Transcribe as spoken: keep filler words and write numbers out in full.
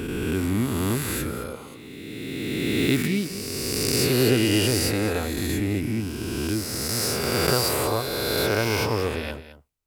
Et puis, j'essaie d'arriver une, deux, trois fois, ça ne change rien.